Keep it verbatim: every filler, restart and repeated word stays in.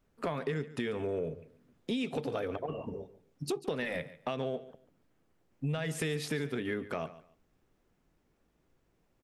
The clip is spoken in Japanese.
感得るっていうのもいいことだよな。ちょっとね、あの、内省してるというか、